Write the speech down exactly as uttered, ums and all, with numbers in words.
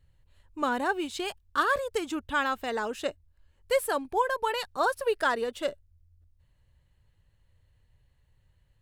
મારા વિશે આ રીતે જુઠ્ઠાણા ફેલાવશે, તે સંપૂર્ણપણે અસ્વીકાર્ય છે.